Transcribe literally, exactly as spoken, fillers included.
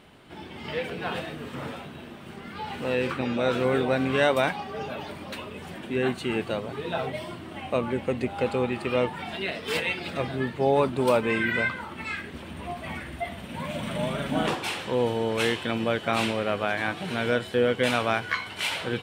एक number road बन गया बा, यही चाहिए था बा। पब्लिक को दिक्कत हो रही थी बा, अब बहुत दुआ देगी बा। ओहो एक नंबर काम हो रहा बा। यहाँ का नगर सेवक है ना बा,